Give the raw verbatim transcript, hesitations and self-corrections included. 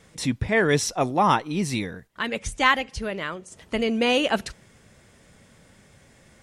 to Paris a lot easier. I'm ecstatic to announce that in May of